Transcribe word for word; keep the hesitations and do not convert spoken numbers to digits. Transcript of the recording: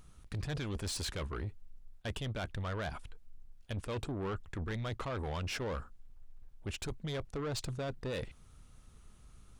Contented with this discovery, I came back to my raft, and fell to work to bring my cargo on shore, which took me up the rest of that day.